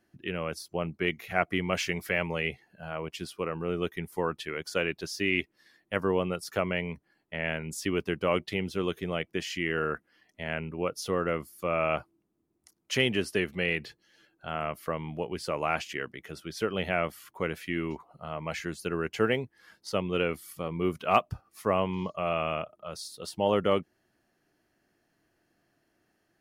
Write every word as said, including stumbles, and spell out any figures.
you know, it's one big happy mushing family, uh, which is what I'm really looking forward to. Excited to see everyone that's coming and see what their dog teams are looking like this year and what sort of uh, changes they've made uh, from what we saw last year, because we certainly have quite a few uh, mushers that are returning, some that have uh, moved up from uh, a, a smaller dog